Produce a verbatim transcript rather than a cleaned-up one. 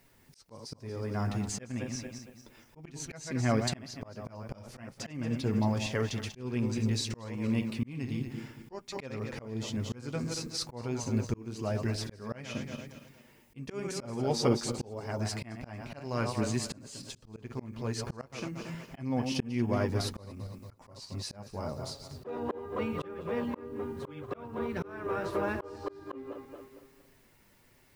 Of the early nineteen seventies. We'll be discussing how attempts by developer Frank Tiemann to demolish heritage buildings and destroy a unique community brought together a coalition of residents, squatters and the Builders Labourers Federation. In doing so, we'll also explore how this campaign catalysed resistance to political and police corruption and launched a new wave of squatting across New South Wales. We don't need high-rise flats.